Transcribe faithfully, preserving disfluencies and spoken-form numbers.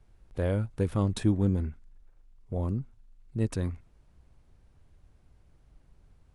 There they found two women, one knitting.